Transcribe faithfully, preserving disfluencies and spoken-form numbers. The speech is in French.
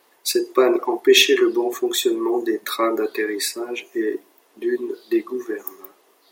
Cette panne empêchait le bon fonctionnement des trains d'atterrissage et d'une des gouvernes.